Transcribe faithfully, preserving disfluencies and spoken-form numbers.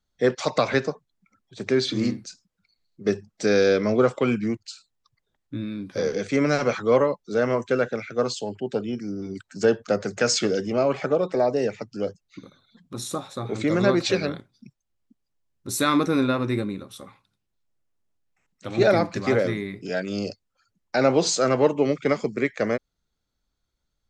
هي بتتحط على الحيطه، بتتلبس في الايد، امم. بت موجوده في كل البيوت. امم فاهم. آه، في منها بحجاره زي ما قلت لك، الحجاره الصغنطوطه دي ال- زي بتاعه الكسر القديمه او الحجارات العاديه لحد دلوقتي. بس صح صح، وفي انت منها ذوقك حلو بيتشحن. يعني. بس هي عامة اللعبة دي جميلة بصراحة. انت في العاب ممكن كتيره تبعت قوي لي. يعني. انا بص، انا برضو ممكن اخد بريك كمان.